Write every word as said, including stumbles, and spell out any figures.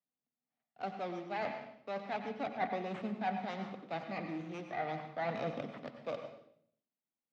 As a result, the targeted population sometimes does not behave or respond as expected.